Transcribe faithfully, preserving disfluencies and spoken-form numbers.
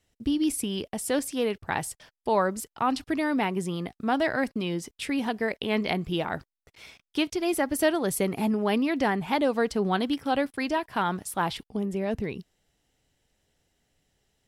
B B C, Associated Press, Forbes, Entrepreneur Magazine, Mother Earth News, Tree Hugger, and N P R. Give today's episode a listen, and when you're done, head over to wannabeclutterfree.com slash 103.